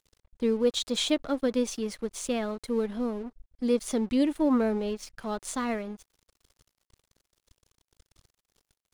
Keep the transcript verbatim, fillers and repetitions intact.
through which the ship of Odysseus would sail toward home, lived some beautiful mermaids called Sirens.